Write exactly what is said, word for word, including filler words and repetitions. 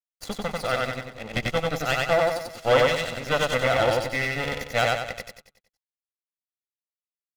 zu einer Entwicklung des Einkaufs freue ich an dieser Stelle ausgewählte Experten